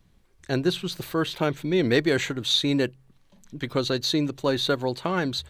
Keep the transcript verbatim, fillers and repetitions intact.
And this was the first time for me, and maybe I should have seen it because I'd seen the play several times.